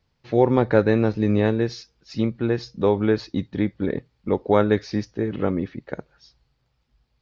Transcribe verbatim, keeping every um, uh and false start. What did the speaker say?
Forma cadenas lineales simples, dobles y triple, lo cual existe ramificadas.